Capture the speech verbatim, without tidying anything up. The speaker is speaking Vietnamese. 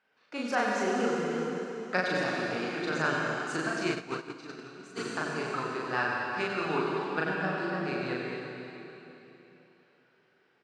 Kinh doanh dưới nhiều hình thức. Các chuyên gia kinh tế đều cho rằng sự phát triển của thị trường logistics tăng thêm công việc làm, thêm cơ hội và nâng cao kỹ năng nghề nghiệp.